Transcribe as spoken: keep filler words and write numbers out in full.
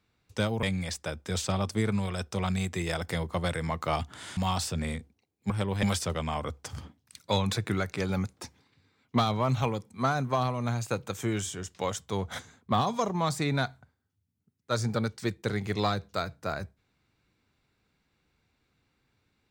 ja urengestä, että jos sä alat virnuille tuolla niitin jälkeen, kun kaveri makaa maassa, niin urheilu hemmessä aika naurettava. On se kyllä kieltämättä. Mä en vaan halua, mä en vaan halua nähdä sitä, että fyysisyys poistuu. Mä oon varmaan siinä, taisin tuonne Twitterinkin laittaa, että, että